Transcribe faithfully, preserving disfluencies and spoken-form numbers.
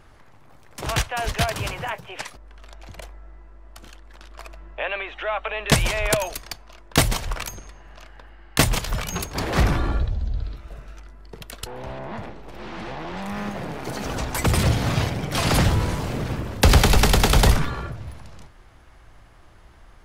Hostile Guardian is active. Enemies dropping into the A O.